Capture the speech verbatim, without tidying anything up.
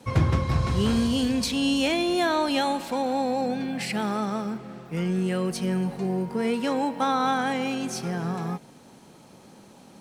隐隐其言，遥遥风沙。人有千户，归有百家。